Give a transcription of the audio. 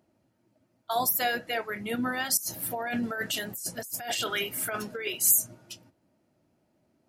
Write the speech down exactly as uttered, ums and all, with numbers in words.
Also, there were numerous foreign merchants, especially from Greece.